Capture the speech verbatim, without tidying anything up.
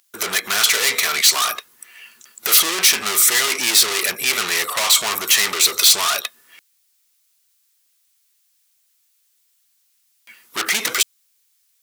the McMaster-Egg counting slide. The fluid should move fairly easily and evenly across one of the chambers of the slide. Repeat the